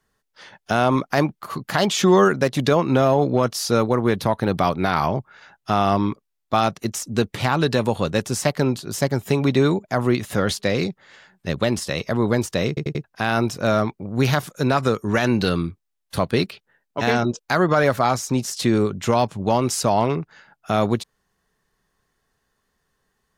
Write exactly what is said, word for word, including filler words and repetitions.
Um, I'm c- kind sure that you don't know what's uh, what we're talking about now, um, but it's the Perle der Woche. That's the second second thing we do every Thursday, no, Wednesday, every Wednesday, and um, we have another random topic, okay. And everybody of us needs to drop one song, uh, which